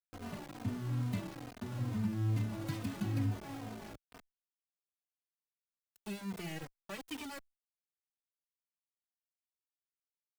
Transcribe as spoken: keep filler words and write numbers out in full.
In der heutigen